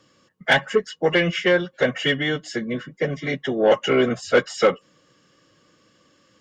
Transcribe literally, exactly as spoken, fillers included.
Matrix potential contributes significantly to water in such subsystems.